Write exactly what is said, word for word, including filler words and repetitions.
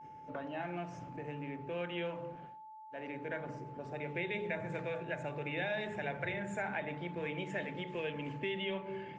Acompañarnos desde el directorio, la directora Rosario Pérez, gracias a todas las autoridades, a la prensa, al equipo de INISA, al equipo del Ministerio,